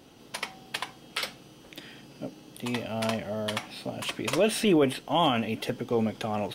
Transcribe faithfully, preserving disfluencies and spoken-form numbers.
Oh, D I R slash P. Let's see what's on a typical McDonald's.